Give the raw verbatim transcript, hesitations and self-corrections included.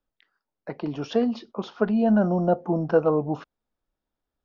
Aquells ocells els ferien en una punta del bufet.